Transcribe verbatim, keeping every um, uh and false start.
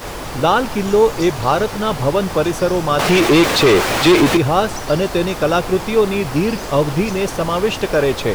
લાલ કિલ્લો એ ભારતના ભવન પરિસરોમાંથી એક છે જે ઇતિહાસ અને તેની કલાકૃતિઓની દીર્ઘ અવધિને સમાવિષ્ટ કરે છે.